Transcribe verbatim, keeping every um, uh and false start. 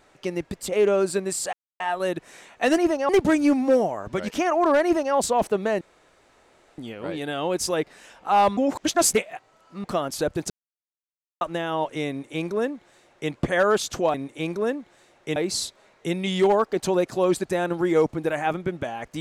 and the potatoes and the salad, and then anything else, they bring you more. But right. you can't order anything else off the menu. Right. You know, it's like um, concept. It's out now in England, in Paris, twice in England, in in New York until they closed it down and reopened it. I haven't been back.